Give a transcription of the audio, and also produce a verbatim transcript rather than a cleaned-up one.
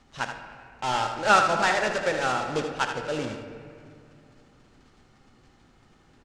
ผัดอ่าขออภัยให้น่าจะเป็นหมึกผัดผงกะหรี่